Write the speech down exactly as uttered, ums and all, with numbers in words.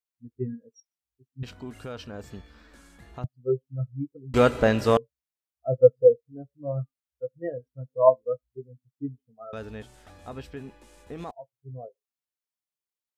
mit denen es ist nicht gut Kirschen essen. Hast du wirklich noch nie von ihm gehört, Benson? Also das ist erstmal das Meer ist mein Zuhause, was dich interessiert normalerweise nicht. Aber ich bin immer offen für Neues.